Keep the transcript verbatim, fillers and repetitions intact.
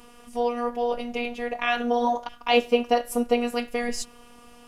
vulnerable, endangered animal. I think that something is like very